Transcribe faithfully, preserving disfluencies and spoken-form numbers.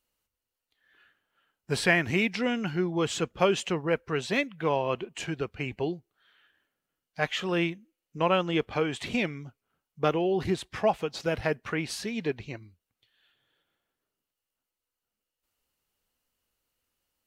The Sanhedrin, who were supposed to represent God to the people, actually not only opposed him, but all his prophets that had preceded him.